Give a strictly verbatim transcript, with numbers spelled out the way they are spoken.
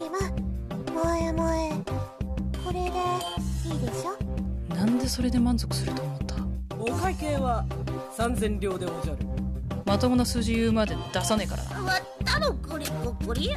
今萌え萌えこれでいいでしょ。なんでそれで満足すると思った？お会計は三千両でおじゃる。まともな数字言うまで出さねえからな。わったのこれこれ